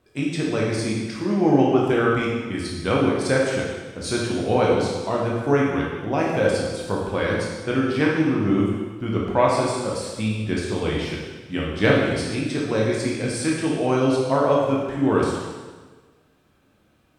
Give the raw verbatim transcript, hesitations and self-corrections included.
Ancient Legacy True Aromatherapy is no exception. Essential oils are the fragrant life essence from plants that are gently removed through the process of steam distillation. Youngevity's Ancient Legacy essential oils are of the purest